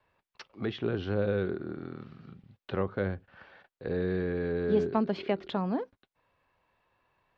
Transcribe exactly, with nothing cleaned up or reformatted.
Myślę, że trochę... Jest pan doświadczony?